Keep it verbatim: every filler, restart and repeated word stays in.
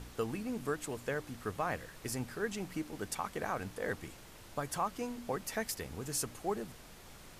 the leading virtual therapy provider is encouraging people to talk it out in therapy by talking or texting with a supportive